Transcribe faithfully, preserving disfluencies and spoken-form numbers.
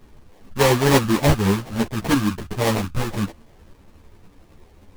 While one of the others, I continued to call on patients